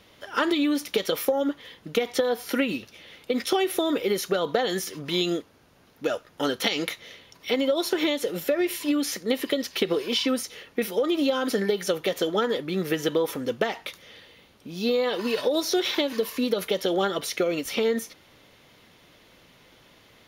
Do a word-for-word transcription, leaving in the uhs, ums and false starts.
underused getter form, getter three. In toy form, it is well balanced, being, well, on the tank, and it also has very few significant kibble issues, with only the arms and legs of getter one being visible from the back. Yeah, we also have the feet of getter one obscuring its hands,